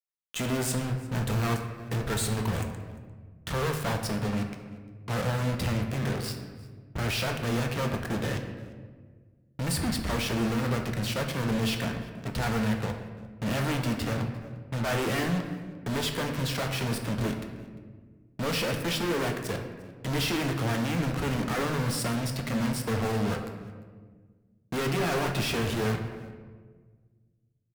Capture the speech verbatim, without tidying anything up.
Judaism, mental health, and personal growth. Total facts of the week. Our only ten fingers. Parashat Vayakhel Bakudei. In this week's parsha, we learn about the construction of the Mishkan, the tabernacle, in every detail, and by the end, the Mishkan construction is complete. Moshe officially erects it, initiating the Kohanim, including Aaron and his sons, to commence their whole work. The idea I want to share here